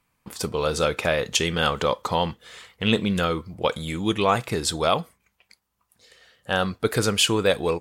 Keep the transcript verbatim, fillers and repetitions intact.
comfortable as okay at gmail dot com, and let me know what you would like as well, um, because I'm sure that will